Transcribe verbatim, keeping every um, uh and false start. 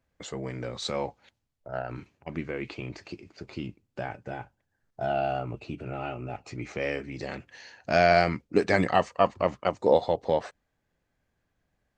for Windows. So um, I'll be very keen to keep to keep that that. Um, I'm keeping an eye on that. To be fair with you, Dan. Um, look, Daniel, I've I've I've I've got to hop off.